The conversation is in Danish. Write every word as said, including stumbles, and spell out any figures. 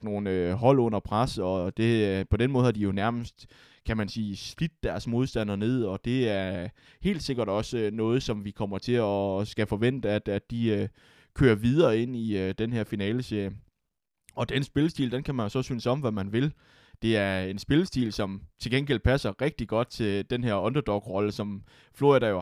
nogle øh, hold under pres, og det, øh, på den måde har de jo nærmest, kan man sige, slidt deres modstandere ned, og det er helt sikkert også øh, noget, som vi kommer til at skal forvente, at, at de øh, kører videre ind i øh, den her finaleserie. Og den spilstil, den kan man jo så synes om, hvad man vil. Det er en spilstil, som til gengæld passer rigtig godt til den her underdog-rolle, som Florida jo